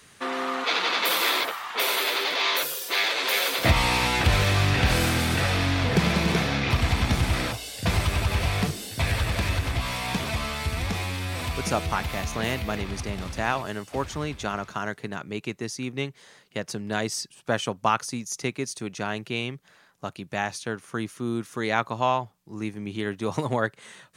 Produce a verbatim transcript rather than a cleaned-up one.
What's up, Podcast Land? My name is Daniel Tao, and unfortunately, John O'Connor could not make it this evening. He had some nice special box seats tickets to a Giant game. Lucky bastard, free food, free alcohol, leaving me here to do all the work.